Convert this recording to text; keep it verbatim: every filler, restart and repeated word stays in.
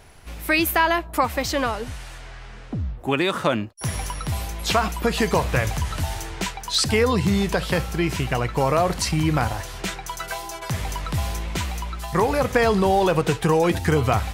Freestyler proffesiynol. Gwiriwch hwn. Trap y llygoden. Sgil hyd a llethrych i gael y gorau o'r tîm arall. Roli'r bel nôl efo dy droed gryfa.